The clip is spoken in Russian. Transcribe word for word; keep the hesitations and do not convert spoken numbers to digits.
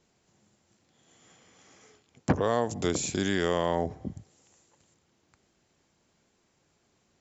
правда сериал